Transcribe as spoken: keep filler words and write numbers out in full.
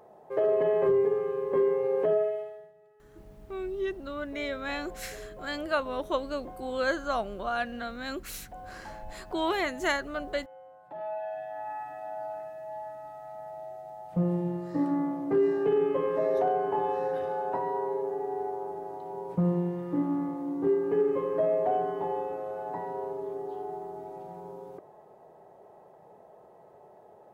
คิดดูดิแม่งแม่งกลับมาคบกับกูแค่สองวันนะแม่งกูเห็นแชทมันไป